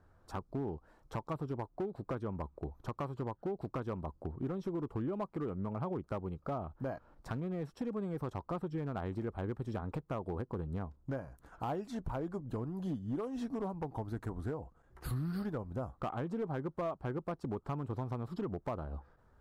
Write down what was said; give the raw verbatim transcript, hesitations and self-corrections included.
자꾸 저가소주 받고 국가지원 받고 저가소주 받고 국가지원 받고 이런 식으로 돌려막기로 연명을 하고 있다 보니까 네. 작년에 수출입은행에서 저가소주에는 알지를 발급해주지 않겠다고 했거든요. 네, 알지 발급 연기 이런 식으로 한번 검색해보세요. 줄줄이 나옵니다. 그러니까 알지를 발급받, 발급받지 못하면 조선사는 수주를 못 받아요.